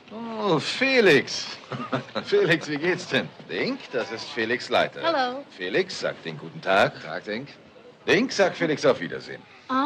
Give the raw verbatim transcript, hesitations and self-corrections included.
Oh, Felix. Felix, wie geht's denn? Dink, das ist Felix Leiter. Hallo. Felix, sag Dink guten Tag. Tag, Dink. Dink, sag Felix auf Wiedersehen.